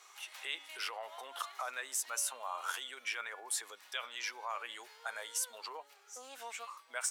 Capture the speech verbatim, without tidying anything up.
Et je rencontre Anaïs Masson à Rio de Janeiro. C'est votre dernier jour à Rio. Anaïs, bonjour. Oui, bonjour. Merci.